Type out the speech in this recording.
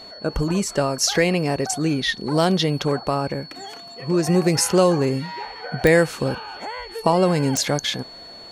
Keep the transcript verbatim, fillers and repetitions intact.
A police dog straining at its leash, lunging toward Badr, who is moving slowly, barefoot, following instruction.